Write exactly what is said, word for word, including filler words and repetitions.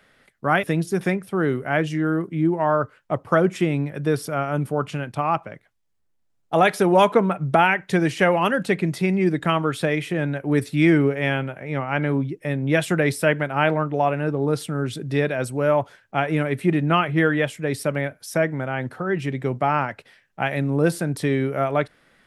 right? Things to think through as you you are approaching this uh, unfortunate topic. Alexa, welcome back to the show. Honored to continue the conversation with you. And, you know, I know in yesterday's segment, I learned a lot. I know the listeners did as well. Uh, you know, if you did not hear yesterday's segment, I encourage you to go back uh, and listen to uh, Alexa.